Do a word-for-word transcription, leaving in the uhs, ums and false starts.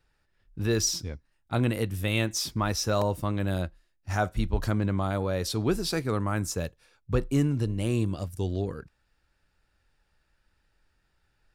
this, yeah. I'm going to advance myself. I'm going to have people come into my way. So with a secular mindset, but in the name of the Lord.